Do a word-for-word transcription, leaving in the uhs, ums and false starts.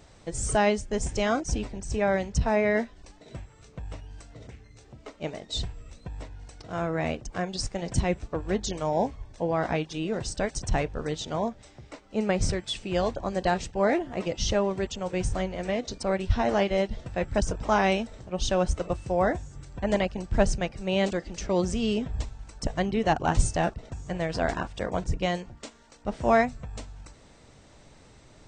is size this down so you can see our entire image. All right, I'm just going to type original, O R I G, or start to type original. In my search field on the dashboard, I get show original baseline image. It's already highlighted. If I press apply, it'll show us the before, and then I can press my command or control Z to undo that last step, and there's our after. Once again, before